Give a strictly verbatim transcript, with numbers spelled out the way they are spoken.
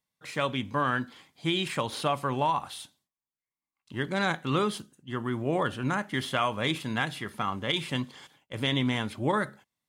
shall be burned, he shall suffer loss. You're going to lose your rewards. They're not your salvation. That's your foundation. If any man's work